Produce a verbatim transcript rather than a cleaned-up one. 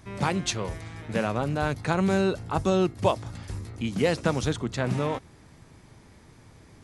Pancho, de la banda Caramel Apple Pop. Y ya estamos escuchando